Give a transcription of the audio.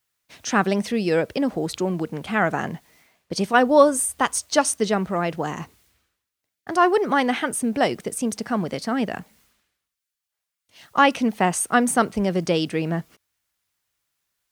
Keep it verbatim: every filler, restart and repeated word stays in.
travelling through Europe in a horse-drawn wooden caravan. But if I was, that's just the jumper I'd wear. And I wouldn't mind the handsome bloke that seems to come with it either. I confess I'm something of a daydreamer.